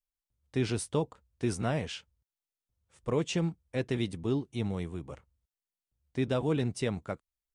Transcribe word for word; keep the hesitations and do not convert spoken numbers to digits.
Ты жесток, ты знаешь. Впрочем, это ведь был и мой выбор. Ты доволен тем, как